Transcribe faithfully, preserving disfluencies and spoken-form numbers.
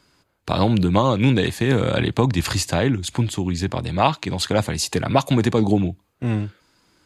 Par exemple, demain, nous, on avait fait euh, à l'époque des freestyles sponsorisés par des marques, et dans ce cas-là, il fallait citer la marque, on mettait pas de gros mots. Mmh.